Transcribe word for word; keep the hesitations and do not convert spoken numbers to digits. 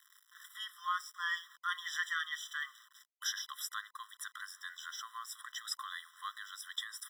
Krwi własnej ani życia nie szczędzić. Krzysztof Stańko, wiceprezydent Rzeszowa, zwrócił z kolei uwagę, że zwycięstwo